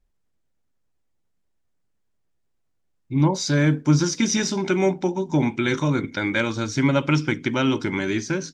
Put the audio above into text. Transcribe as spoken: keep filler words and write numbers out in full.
No sé, pues es que sí es un tema un poco complejo de entender, o sea, sí me da perspectiva lo que me dices,